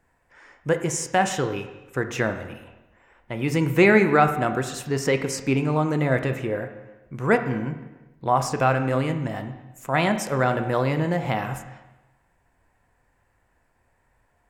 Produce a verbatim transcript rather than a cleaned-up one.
but especially for Germany. Now, using very rough numbers, just for the sake of speeding along the narrative here, Britain lost about a million men, France around a million and a half,